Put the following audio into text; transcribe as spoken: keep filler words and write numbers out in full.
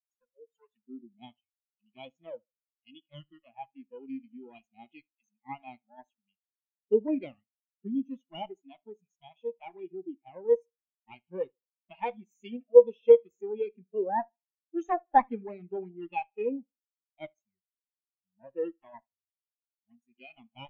for all sorts of voodoo magic. And you guys know, any character that has the ability to utilize magic is an automatic loss for me. But wait, Eric, can you just grab his necklace and smash it? That way he'll be powerless? I could. But have you seen all the shit Facilier can pull off? There's no fucking way I'm going near that thing. Excellent. Mother talk. Once again, I'm back.